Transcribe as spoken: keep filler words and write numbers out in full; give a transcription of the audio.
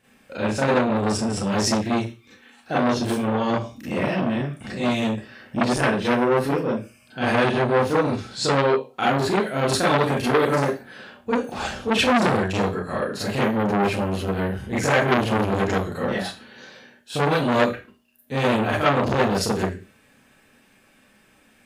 I decided I want to listen to some I C P. Haven't listened to him in a while. Yeah, man. And you just had a Juggalo feeling. I had a Juggalo feeling. So I was here. I was kind of looking through it. I was like, what? Which ones are Joker cards? I can't remember which ones were there. Exactly which ones were the Joker cards. Yeah. So I went and looked, and I found a playlist of the